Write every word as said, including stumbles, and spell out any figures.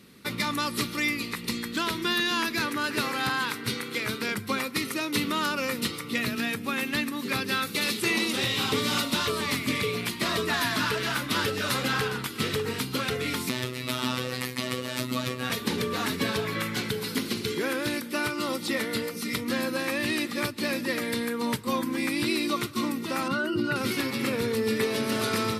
Hágame sufrir, no me haga más llorar, que después dice mi madre que después no hay mucha ya que sí. No me haga más sufrir, que te haga más llorar, que después dice mi madre que después no hay mucha ya. Que esta noche si me dejas te llevo conmigo juntar las estrellas.